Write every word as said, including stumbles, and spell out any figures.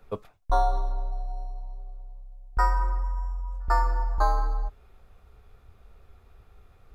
Hop.